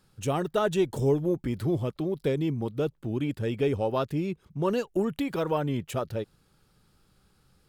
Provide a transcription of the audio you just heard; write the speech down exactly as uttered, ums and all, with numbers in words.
જાણતાં જે ઘોળવું પીધું હતું તેની મુદત પૂરી થઈ ગઈ હોવાથી મને ઊલટી કરવાની ઈચ્છા થઈ.